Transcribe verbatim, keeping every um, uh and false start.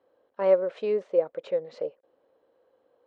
I have refused the opportunity.